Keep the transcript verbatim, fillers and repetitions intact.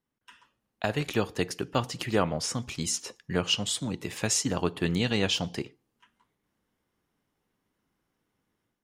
Avec leurs textes particulièrement simplistes, leurs chansons étaient faciles à retenir et à chanter.